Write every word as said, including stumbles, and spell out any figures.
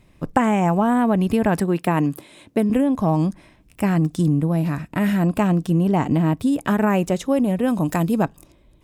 แต่ว่าวันนี้ที่เราจะคุยกันเป็นเรื่องของการกินด้วยค่ะอาหารการกินนี่แหละนะคะที่อะไรจะช่วยในเรื่องของการที่แบบ